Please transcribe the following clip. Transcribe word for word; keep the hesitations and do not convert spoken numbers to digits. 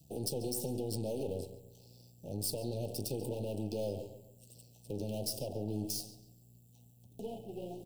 until this thing goes negative. And so I'm going to have to take one every day for the next couple weeks.